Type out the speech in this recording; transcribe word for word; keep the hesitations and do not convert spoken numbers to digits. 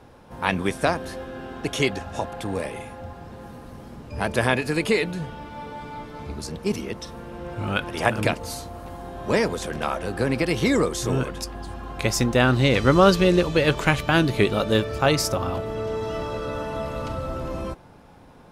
And with that, the kid hopped away. Had to hand it to the kid. He was an idiot, right, but he had um, guts. Where was Hernada going to get a hero sword? Right. Guessing down here. Reminds me a little bit of Crash Bandicoot, like the play style.